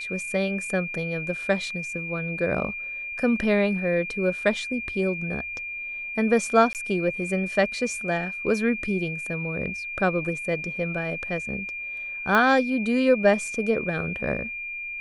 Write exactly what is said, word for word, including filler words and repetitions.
speech was saying something of the freshness of one girl, comparing her to a freshly peeled nut, and Veslovsky, with his infectious laugh, was repeating some words, probably said to him by a peasant. Ah, you do your best to get round her.